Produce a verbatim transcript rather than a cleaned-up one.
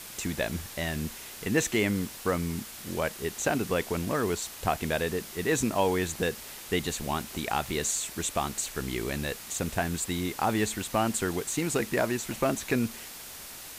to them. And in this game, from what it sounded like when Laura was talking about it, it, it isn't always that they just want the obvious response from you, and that sometimes the obvious response, or what seems like the obvious response, can